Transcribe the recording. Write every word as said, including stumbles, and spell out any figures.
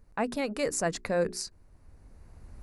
I can't get such coats.